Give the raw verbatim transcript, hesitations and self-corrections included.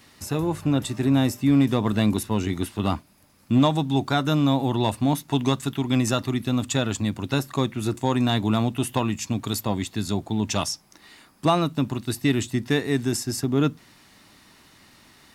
Савов на четиринайсети юни. Добър ден, госпожи и господа. Нова блокада на Орлов мост подготвят организаторите на вчерашния протест, който затвори най-голямото столично кръстовище за около час. Планът на протестиращите е да се съберат